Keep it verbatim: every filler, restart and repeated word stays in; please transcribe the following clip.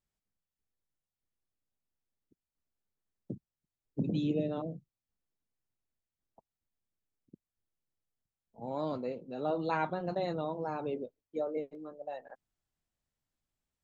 ดีเลยเนาะอ๋อเดี๋ยวเดี๋ยวเราลาบ้างก็ได้น้องลาไปแบบเที่ยวเล่นบ้างก็ได้นะ